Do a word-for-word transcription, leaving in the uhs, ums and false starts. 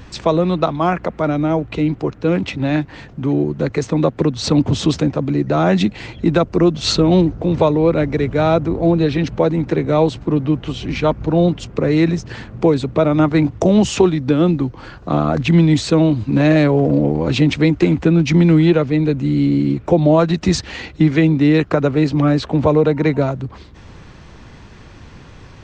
Falando da marca Paraná, o que é importante, né, do, da questão da produção com sustentabilidade e da produção com valor agregado, onde a gente pode entregar os produtos já prontos para eles, pois o Paraná vem consolidando a diminuição, né, ou a gente vem tentando diminuir a venda de commodities e vender cada vez mais com valor agregado.